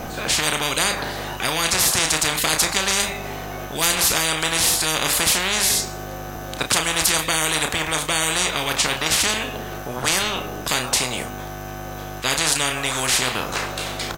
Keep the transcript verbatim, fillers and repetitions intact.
Sure about that. I want to state it emphatically. Once I am Minister of Fisheries, the community of Barrowley, the people of Barrowley, our tradition will continue. That is non-negotiable.